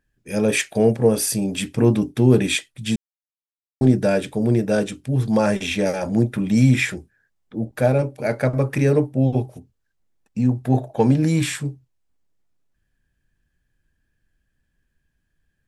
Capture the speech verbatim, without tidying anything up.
Elas compram assim de produtores de comunidade, comunidade por margear muito lixo, o cara acaba criando porco. E o porco come lixo.